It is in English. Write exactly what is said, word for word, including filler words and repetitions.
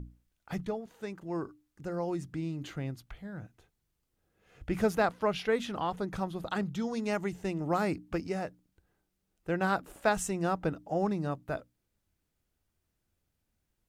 I don't think we're they're always being transparent. Because that frustration often comes with, I'm doing everything right, but yet they're not fessing up and owning up that